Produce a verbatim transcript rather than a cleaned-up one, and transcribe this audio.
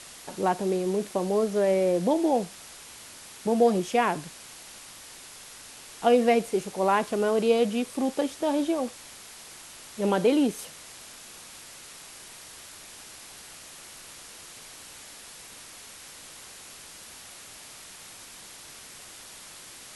lá também é muito famoso, é bombom. Bombom recheado. Ao invés de ser chocolate, a maioria é de frutas da região. É uma delícia.